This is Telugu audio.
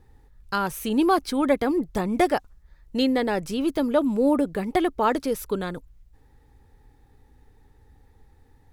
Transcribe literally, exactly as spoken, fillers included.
ఆ సినిమా చూడటం దండగ. నిన్న నా జీవితంలో మూడు గంటలు పాడు చేసుకున్నాను.